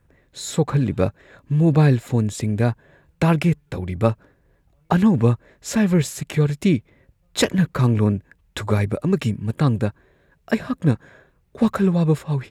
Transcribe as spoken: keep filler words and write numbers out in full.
ꯁꯣꯛꯍꯜꯂꯤꯕ mobile ꯐꯣꯟꯁꯤꯡꯗ target ꯇꯧꯔꯤꯕ ꯑꯅꯧꯕ cyber security ꯆꯠꯅ-ꯀꯥꯡꯂꯣꯟ ꯊꯨꯒꯥꯏꯕ ꯑꯃꯒꯤ ꯃꯇꯥꯡꯗ ꯑꯩꯍꯥꯛꯅ ꯋꯥꯈꯜ ꯋꯥꯕ ꯐꯥꯎꯏ ꯫